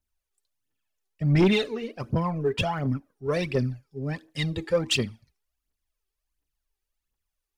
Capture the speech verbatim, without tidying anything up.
Immediately upon retirement, Reagan went into coaching.